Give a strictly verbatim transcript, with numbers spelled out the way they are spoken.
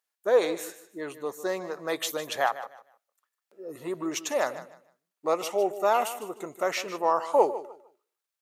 Faith is the thing that makes things happen. In Hebrews ten, let us hold fast to the confession of our hope